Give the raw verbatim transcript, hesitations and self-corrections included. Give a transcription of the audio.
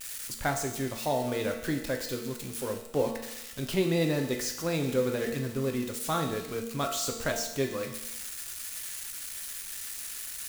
was passing through the hall made a pretext of looking for a book, and came in and exclaimed over their inability to find it with much suppressed giggling.